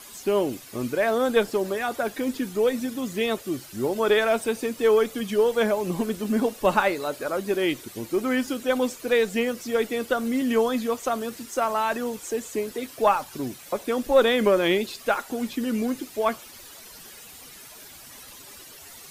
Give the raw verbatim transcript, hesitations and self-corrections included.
são André Anderson, meio atacante, dois e duzentos. João Moreira, sessenta e oito de over, é o nome do meu pai, lateral direito. Com tudo isso, temos trezentos e oitenta milhões de orçamento de salário, sessenta e quatro. Só que tem um porém, mano, a gente tá com um time muito forte.